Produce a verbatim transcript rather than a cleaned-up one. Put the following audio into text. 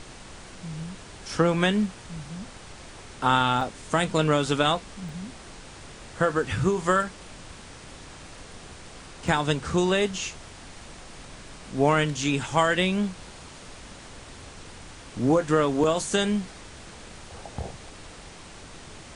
mm-hmm. Truman, mm-hmm. uh, Franklin Roosevelt, mm-hmm. Herbert Hoover, Calvin Coolidge, Warren G. Harding, Woodrow Wilson,